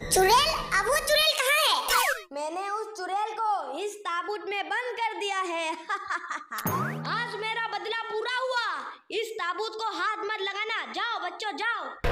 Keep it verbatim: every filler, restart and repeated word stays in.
चुड़ैल, अब वो चुड़ैल कहाँ है? मैंने उस चुड़ैल को इस ताबूत में बंद कर दिया है। आज मेरा बदला पूरा हुआ। इस ताबूत को हाथ मत लगाना। जाओ बच्चों जाओ।